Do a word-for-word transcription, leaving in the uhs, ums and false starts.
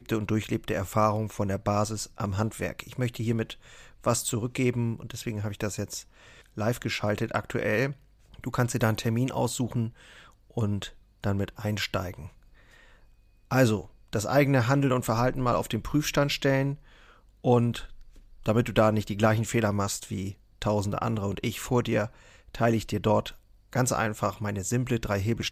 und durchlebte Erfahrung von der Basis am Handwerk. Ich möchte hiermit was zurückgeben und deswegen habe ich das jetzt live geschaltet aktuell. Du kannst dir da einen Termin aussuchen und dann mit einsteigen. Also, das eigene Handeln und Verhalten mal auf den Prüfstand stellen und damit du da nicht die gleichen Fehler machst wie tausende andere und ich vor dir, teile ich dir dort ganz einfach meine simple drei Hebel